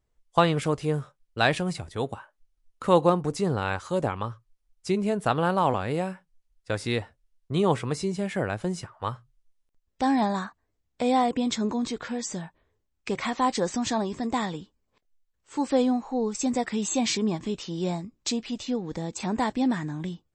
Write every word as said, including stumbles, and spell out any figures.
欢迎收听来生小酒馆。客官不进来喝点吗？今天咱们来唠唠 A I。 小西，你有什么新鲜事儿来分享吗？当然啦， A I 编程工具 Cursor 给开发者送上了一份大礼。付费用户现在可以限时免费体验 G P T 五 的强大编码能力。